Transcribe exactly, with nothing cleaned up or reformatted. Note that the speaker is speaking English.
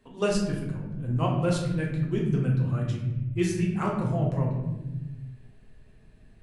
Less difficult, and not less connected with the mental hygiene, is the alcohol problem.